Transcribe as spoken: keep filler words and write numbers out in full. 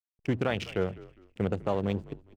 чуть раньше, чем это стало мейнстримом.